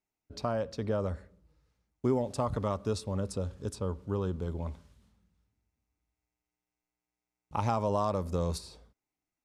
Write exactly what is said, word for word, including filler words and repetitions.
tie it together. We won't talk about this one. It's a, it's a really big one. I have a lot of those.